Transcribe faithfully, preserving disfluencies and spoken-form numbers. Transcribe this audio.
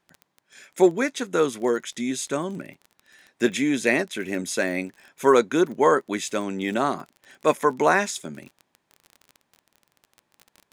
For which of those works do you stone me? The Jews answered him, saying, For a good work we stone you not, but for blasphemy,